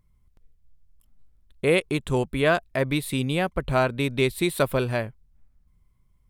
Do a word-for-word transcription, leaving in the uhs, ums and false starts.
ਇਹ Ethiopia Abyssinia ਪਠਾਰ ਦੀ ਦੇਸੀ ਸਫਲ ਹੈ।